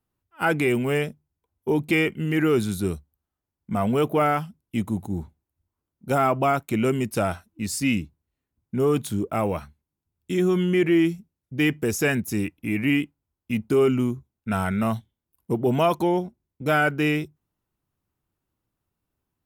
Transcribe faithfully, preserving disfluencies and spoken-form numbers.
a ga-enwe oke mmiri ozuzo ma nwekwa ikuku ga-agba kilomita isii n'otu awa. Ihu mmiri dị pesentị iri itoolu na anọ. Okpomọkụ ga-adị